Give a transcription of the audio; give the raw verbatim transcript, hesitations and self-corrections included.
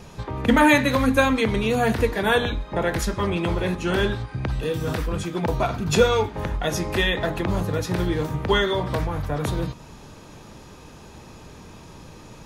¿Qué más, gente? ¿Cómo están? Bienvenidos a este canal. Para que sepan, mi nombre es Joel, el mejor conocido como Papi Joe. Así que aquí vamos a estar haciendo videos de juegos. Vamos a estar haciendo